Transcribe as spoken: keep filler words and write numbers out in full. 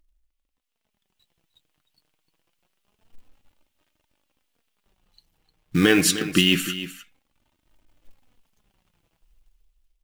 Minced beef.